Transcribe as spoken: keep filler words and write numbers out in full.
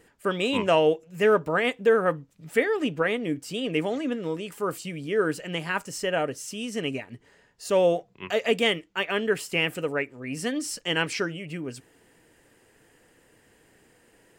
For Maine, mm. though, they're a brand, they're a fairly brand new team. They've only been in the league for a few years, and they have to sit out a season again. So, mm. I, again, I understand for the right reasons, and I'm sure you do as well.